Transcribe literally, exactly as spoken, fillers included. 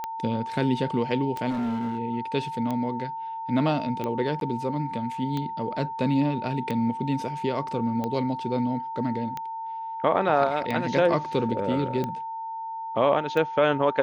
ت- تخلي شكله حلو وفعلا ي- يكتشف ان هو موجه. انما انت لو رجعت بالزمن كان في اوقات تانية الاهلي كان المفروض ينسحب فيها اكتر من موضوع الماتش ده ان هو حكام اجانب. اه ح- انا يعني انا حاجات شايف اكتر بكتير اه جدا. آه، انا شايف فعلا ان هو